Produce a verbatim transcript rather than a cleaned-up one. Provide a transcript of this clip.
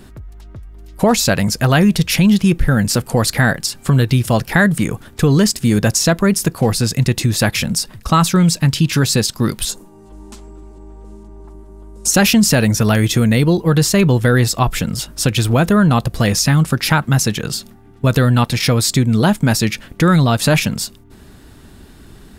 Course settings allow you to change the appearance of course cards from the default card view to a list view that separates the courses into two sections, classrooms and teacher assist groups. Session settings allow you to enable or disable various options, such as whether or not to play a sound for chat messages, whether or not to show a student left message during live sessions,